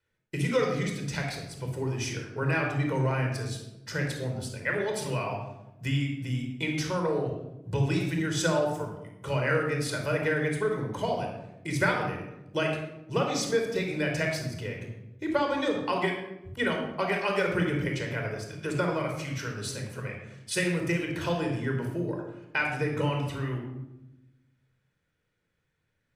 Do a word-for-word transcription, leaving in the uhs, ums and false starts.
If you go to the Houston Texans before this year, where now DeMeco Ryans has transformed this thing, every once in a while, the the internal belief in yourself, or call it arrogance, athletic arrogance, whatever you want to call it, is validated. Like Lovie Smith taking that Texans gig, he probably knew, I'll get, you know, I'll get I'll get a pretty good paycheck out of this. There's not a lot of future in this thing for me. Same with David Culley the year before, after they'd gone through